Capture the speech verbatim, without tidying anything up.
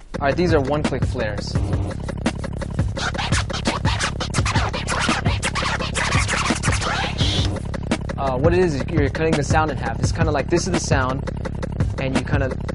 Alright, these are one-click flares. Uh, what it is, is you're cutting the sound in half. It's kind of like this is the sound, and you kind of